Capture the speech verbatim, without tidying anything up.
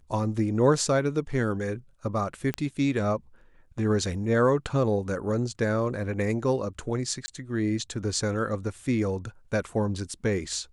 On the north side of the pyramid, about fifty feet up, there is a narrow tunnel that runs down at an angle of twenty-six degrees to the center of the field that forms its base.